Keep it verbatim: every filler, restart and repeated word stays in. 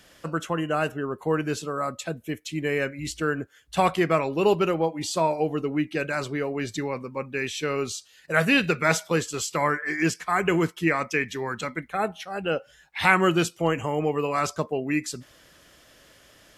December twenty-ninth. We recorded this at around ten fifteen a.m. Eastern, talking about a little bit of what we saw over the weekend, as we always do on the Monday shows. And I think that the best place to start is kind of with Keyonte George. I've been kind of trying to hammer this point home over the last couple of weeks. And